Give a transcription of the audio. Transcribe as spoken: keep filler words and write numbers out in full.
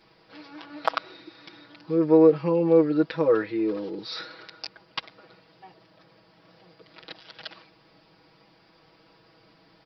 Oval at home over the Tar Heels.